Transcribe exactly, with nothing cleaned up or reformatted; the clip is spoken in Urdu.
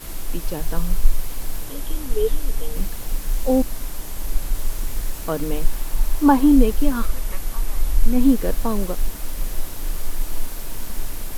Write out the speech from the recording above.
بھی چاہتا ہوں، لیکن میری بینک او اور میں مہینے کے آخر تک نہیں کر پاؤں گا۔